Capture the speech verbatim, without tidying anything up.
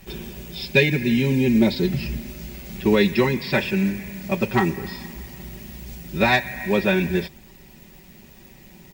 State of the Union message to a joint session of the Congress. That was an